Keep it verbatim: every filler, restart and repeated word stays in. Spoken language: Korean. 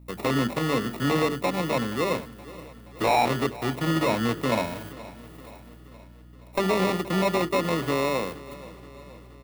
젊은 청년이 국민회를 떠난다는 게, 야, 근데 보통 일이 아니었구나. 한성선도 금마다 했다면서